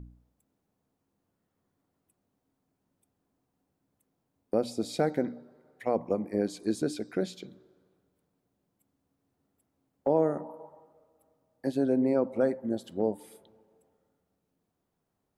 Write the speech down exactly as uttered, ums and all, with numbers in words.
Thus, the second problem is, is this a Christian? Or is it a Neoplatonist wolf